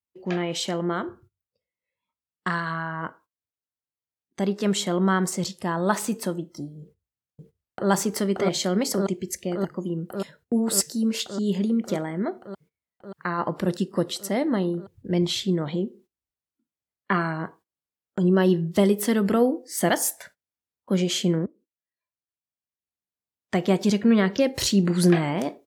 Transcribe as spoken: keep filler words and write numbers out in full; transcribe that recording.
kuna je šelma a tady těm šelmám se říká lasicovití. Lasicovité šelmy jsou typické takovým úzkým štíhlým tělem a oproti kočce mají menší nohy a oni mají velice dobrou srst, kožešinu. Tak já ti řeknu nějaké příbuzné